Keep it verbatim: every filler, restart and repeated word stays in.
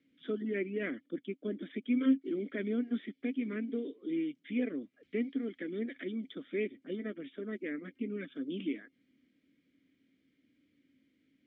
solidaridad, porque cuando se quema un camión no se está quemando eh, fierro. Dentro del camión hay un chofer, hay una persona que además tiene una familia.